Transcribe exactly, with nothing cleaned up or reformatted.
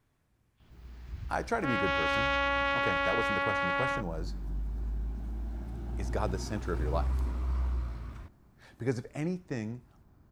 I try to be a good person. Okay, that wasn't the question. The question was, is God the center of your life? Because if anything